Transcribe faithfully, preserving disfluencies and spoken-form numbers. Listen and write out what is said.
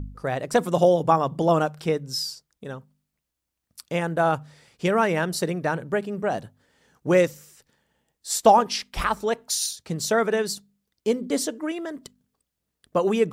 cred, except for the whole Obama blown up kids, you know. And uh, here I am sitting down at Breaking Bread with staunch Catholics, conservatives in disagreement. But we agree